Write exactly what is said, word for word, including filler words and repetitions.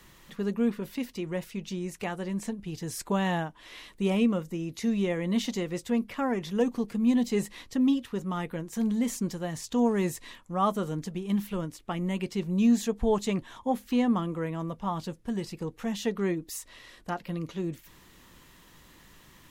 with a group of fifty refugees gathered in St Peter's Square. The aim of the two-year initiative is to encourage local communities to meet with migrants and listen to their stories, rather than to be influenced by negative news reporting or fear-mongering on the part of political pressure groups. That can include